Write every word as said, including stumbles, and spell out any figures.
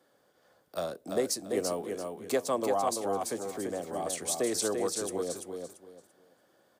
Uh, makes it, you know, you know, gets on the roster, the fifty-three man roster, stays there, works his way up.